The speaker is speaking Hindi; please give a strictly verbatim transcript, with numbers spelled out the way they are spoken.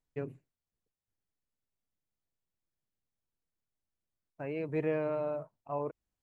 जो सही है फिर। अ, और